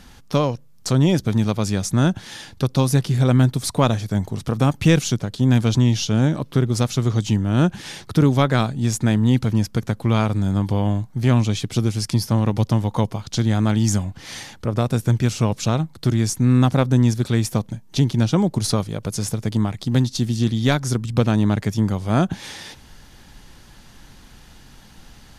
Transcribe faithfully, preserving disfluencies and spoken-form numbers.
To, co nie jest pewnie dla was jasne, to to, z jakich elementów składa się ten kurs, prawda? Pierwszy taki, najważniejszy, od którego zawsze wychodzimy, który, uwaga, jest najmniej pewnie spektakularny, no bo wiąże się przede wszystkim z tą robotą w okopach, czyli analizą, prawda? To jest ten pierwszy obszar, który jest naprawdę niezwykle istotny. Dzięki naszemu kursowi A B C Strategii Marki będziecie wiedzieli, jak zrobić badanie marketingowe,